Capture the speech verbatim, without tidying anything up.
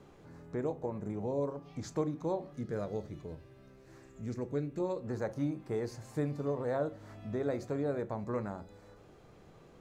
pero con rigor histórico y pedagógico. Y os lo cuento desde aquí, que es centro real de la historia de Pamplona.